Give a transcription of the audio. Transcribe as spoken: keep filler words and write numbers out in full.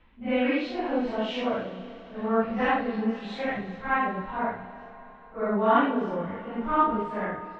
They reached the hotel shortly, and were conducted to Mister Stretton's private apartment, where wine was ordered and promptly served.